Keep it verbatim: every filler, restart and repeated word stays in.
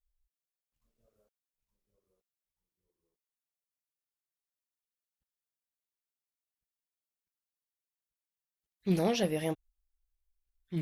Non, j'avais rien.